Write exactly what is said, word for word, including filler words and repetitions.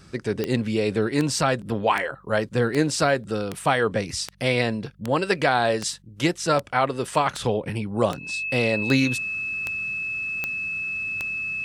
I think they're the N V A. They're inside the wire, right? They're inside the fire base. And one of the guys gets up out of the foxhole and he runs and leaves